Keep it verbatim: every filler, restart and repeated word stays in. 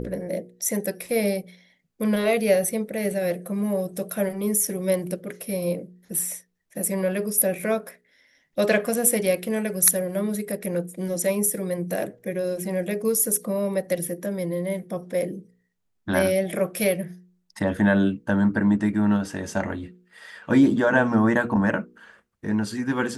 aprender. Siento que uno debería siempre de saber cómo tocar un instrumento porque, pues, o sea, si a uno le gusta el rock, otra cosa sería que no le gustara una música que no, no sea instrumental, pero si no le gusta es como meterse también en el papel Claro. del rockero. Sí, al final también permite que uno se desarrolle. Oye, yo ahora me voy a ir a comer. Eh, no sé si te parece.